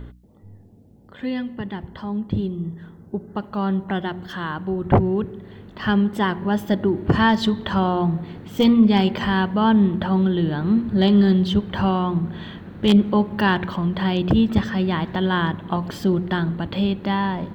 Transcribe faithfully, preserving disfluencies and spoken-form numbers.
เครื่องประดับท้องถิ่นอุปกรณ์ประดับขาบลูทูธทำจากวัสดุผ้าชุบทองเส้นใยคาร์บอนทองเหลืองและเงินชุบทองเป็นโอกาสของไทยที่จะขยายตลาดออกสู่ต่างประเทศได้